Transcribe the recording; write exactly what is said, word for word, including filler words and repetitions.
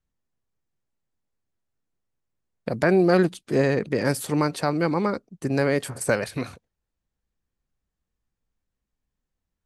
Ya ben öyle e, bir enstrüman çalmıyorum ama dinlemeyi çok severim.